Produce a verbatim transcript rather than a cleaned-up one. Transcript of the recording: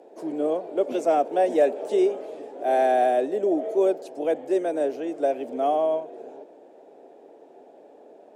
Kuna. Là, présentement, il y a le quai à l'île aux Coudes qui pourrait être déménagé de la Rive-Nord